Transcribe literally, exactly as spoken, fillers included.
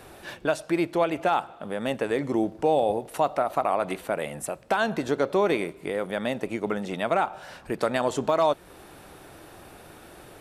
La spiritualità ovviamente del gruppo fatta, farà la differenza. Tanti giocatori che ovviamente Chico Blengini avrà, ritorniamo su parole.